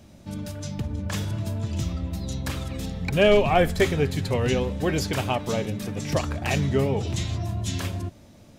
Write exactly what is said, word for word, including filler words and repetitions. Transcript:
No, I've taken the tutorial. We're just gonna hop right into the truck and go.